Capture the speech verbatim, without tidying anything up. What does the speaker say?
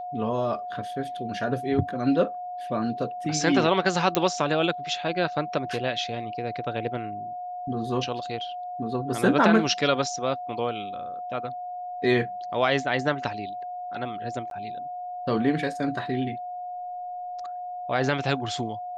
اللي هو خففت ومش عارف ايه والكلام ده، فانت بس انت بتيجي. طالما كذا حد بص عليه وقال لك مفيش حاجه، فانت ما تقلقش يعني، كده كده غالبا ان شاء الله بالظبط. خير. بالظبط بس انا انت دلوقتي عندي عملت مشكله بس بقى في موضوع ال- بتاع ده. ايه؟ هو عايز عايز نعمل تحليل. انا مش عايز اعمل تحليل انا. طب ليه مش عايز تعمل تحليل ليه؟ هو عايز نعمل تحليل جرثومه.